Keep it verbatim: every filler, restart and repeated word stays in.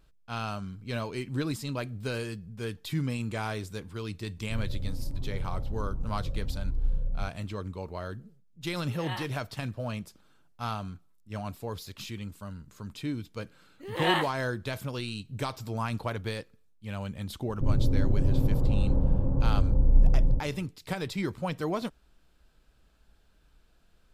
Um, you know, it really seemed like the the two main guys that really did damage against the Jayhawks were Namaja Gibson uh, and Jordan Goldwire. Jalen Hill yeah. did have ten points, um, you know, on four of six shooting from from twos, but yeah. Goldwire definitely got to the line quite a bit, you know, and, and scored a bunch there with his fifteen. Um, I, I think kind of to your point, there wasn't